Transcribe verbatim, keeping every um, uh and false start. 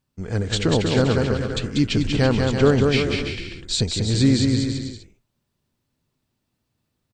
An external, external generator, generator to each of the cameras during the shoot. Syncing is easy.